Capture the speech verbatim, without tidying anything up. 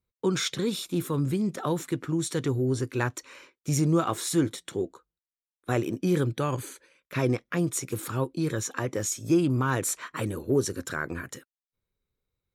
und strich die vom Wind aufgeplusterte Hose glatt, die sie nur auf Sylt trug, weil in ihrem Dorf keine einzige Frau ihres Alters jemals eine Hose getragen hatte.